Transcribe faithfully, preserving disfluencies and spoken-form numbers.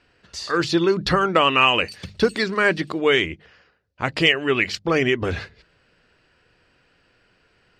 Ursulou turned on Ollie, took his magic away. I can't really explain it, but